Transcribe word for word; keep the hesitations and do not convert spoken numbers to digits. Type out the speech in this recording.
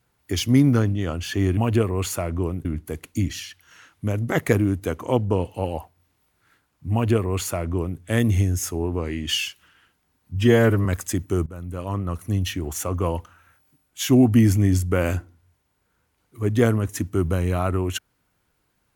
és mindannyian sér Magyarországon ültek is, mert bekerültek abba a Magyarországon enyhén szólva is gyermekcipőben, de annak nincs jó szaga, showbizniszbe, vagy gyermekcipőben járó